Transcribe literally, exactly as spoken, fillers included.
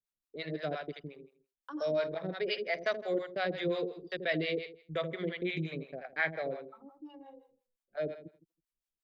इन वज़ाहत पे थी। अ, और वहाँ पे एक ऐसा फोर्ट था जो उससे पहले डॉक्यूमेंटेड ही नहीं था एट ऑल। अब